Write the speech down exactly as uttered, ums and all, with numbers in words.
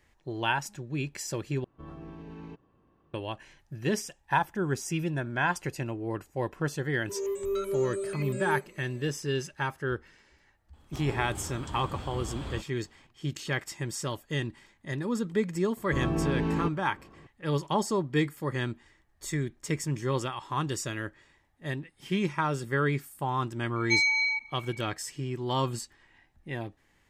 last week, so he will. This after receiving the Masterton Award for Perseverance for coming back, and this is after he had some alcoholism issues. He checked himself in, and it was a big deal for him to come back. It was also big for him to take some drills at Honda Center, and he has very fond memories of the Ducks. He loves, you know,